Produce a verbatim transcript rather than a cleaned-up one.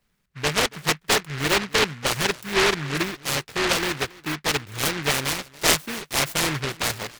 बहुत हद तक निरंतर बाहर की ओर मुड़ी आंखों वाले व्यक्ति पर ध्यान जाना काफी आसान होता है।